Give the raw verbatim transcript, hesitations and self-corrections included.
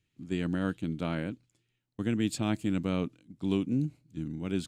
the American diet. We're going to be talking about gluten and what is